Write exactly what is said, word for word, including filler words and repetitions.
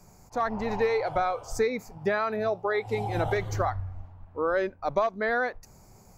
Talking to you today about safe downhill braking in a big truck. We're in above Merritt.